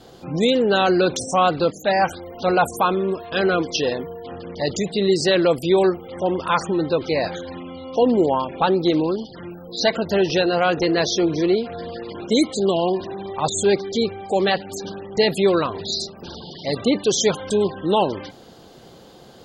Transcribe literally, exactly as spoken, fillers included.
Nul n'a le droit de faire de la femme un objet et d'utiliser le viol comme arme de guerre. Pour moi, Ban Ki-moon, secrétaire général des Nations Unies, dites non à ceux qui commettent des violences et dites surtout non